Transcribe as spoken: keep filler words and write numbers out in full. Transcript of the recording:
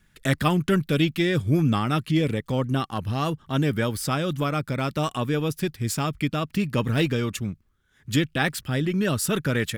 Accountant તરીકે, હું નાણાકીય રેકોર્ડના અભાવ અને વ્યવસાયો દ્વારા કરાતા અવ્યવસ્થિત હિસાબ કિતાબથી ગભરાઈ ગયો છું, જે ટેક્સ ફાઇલિંગને અસર કરે છે.